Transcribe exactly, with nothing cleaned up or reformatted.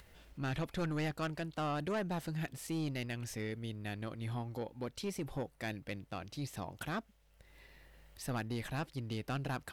มาทบทวนไวยากรณ์กันต่อด้วยแบบฝึกหัด C ในหนังสือมินนาโนะนิฮงโกะบทที่สิบหกกันเป็นตอนที่สองครับสวัสดีครับยินดีต้อนรับ